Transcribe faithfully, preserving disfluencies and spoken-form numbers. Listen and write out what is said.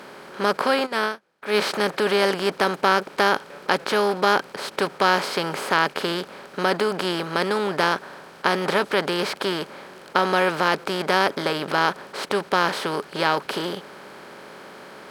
ꯃꯈꯣꯏꯅ ꯀ꯭ꯔꯤꯁꯅ ꯇꯨꯔꯦꯜꯒꯤ ꯇꯝꯄꯥꯛꯇ ꯑꯆꯧꯕ ꯁ꯭ꯇꯨꯄꯥꯁꯤꯡ ꯁꯥꯈꯤ, ꯃꯗꯨꯒꯤ ꯃꯅꯨꯡꯗ ꯑꯟꯙ꯭ꯔ ꯄ꯭ꯔꯗꯦꯁꯀꯤ ꯑꯃꯔꯚꯇꯤꯗ ꯂꯩꯕ ꯁ꯭ꯇꯨꯄꯥꯁꯨ ꯌꯥꯎꯈꯤ꯫